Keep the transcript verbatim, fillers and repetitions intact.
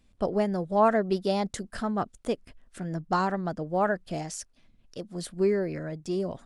But when the water began to come up thick from the bottom of the water cask, it was wearier a deal.